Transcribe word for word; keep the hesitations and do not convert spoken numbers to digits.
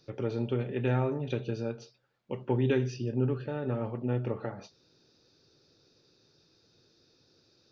reprezentuje ideální řetězec odpovídající jednoduché náhodné procházce.